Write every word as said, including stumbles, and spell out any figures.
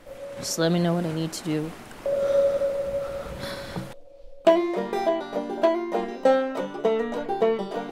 Just let me know what I need to do.